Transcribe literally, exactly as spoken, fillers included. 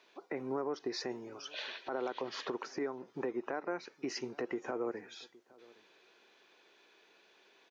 en nuevos diseños para la construcción de guitarras y sintetizadores.